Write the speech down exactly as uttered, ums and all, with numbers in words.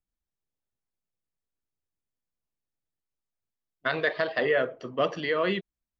عندك حل حقيقة تطبيقات ال إيه آي